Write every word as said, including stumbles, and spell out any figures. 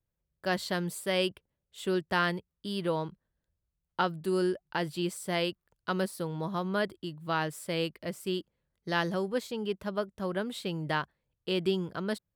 ꯀꯁꯝ ꯁꯩꯈ, ꯁꯨꯜꯇꯥꯟ E ꯔꯣꯝ, ꯑꯕꯗꯨꯜ ꯑꯖꯤꯖ ꯁꯩꯈ ꯑꯃꯁꯨꯡ ꯃꯣꯍꯝꯃꯗ ꯏꯛꯕꯥꯜ ꯁꯩꯈ ꯑꯁꯤ ꯂꯥꯜꯍꯧꯕꯁꯤꯡꯒꯤ ꯊꯕꯛ ꯊꯧꯔꯝꯁꯤꯡꯗ ꯑꯦꯗꯤꯡ ꯑꯃꯁꯨꯡ